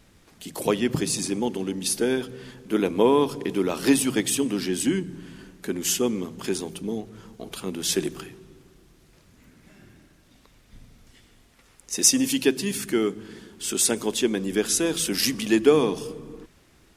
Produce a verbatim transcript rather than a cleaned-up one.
qui croyaient précisément dans le mystère de la mort et de la résurrection de Jésus que nous sommes présentement en train de célébrer. C'est significatif que ce cinquantième anniversaire, ce jubilé d'or,